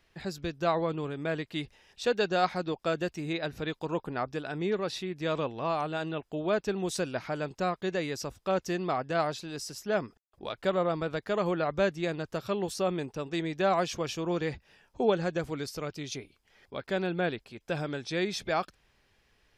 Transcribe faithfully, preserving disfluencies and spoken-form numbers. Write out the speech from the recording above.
حزب الدعوة نور المالكي شدد أحد قادته الفريق الركن عبد الأمير رشيد يار الله على أن القوات المسلحة لم تعقد أي صفقات مع داعش للاستسلام، وكرر ما ذكره العبادي أن التخلص من تنظيم داعش وشروره هو الهدف الاستراتيجي. وكان المالكي اتهم الجيش بعقد